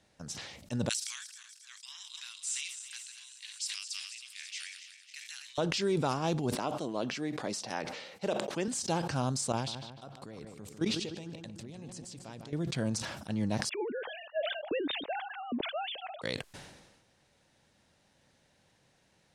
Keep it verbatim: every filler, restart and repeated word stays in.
And the best part, they're all about safe, ethical, and responsible manufacturing. Get that luxury vibe without the luxury price tag. Hit up quince.com slash upgrade for free shipping and three hundred sixty-five day returns on your next upgrade.